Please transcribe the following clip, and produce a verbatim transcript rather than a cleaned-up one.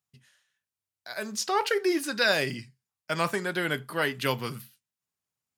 And Star Trek needs a day. And I think they're doing a great job of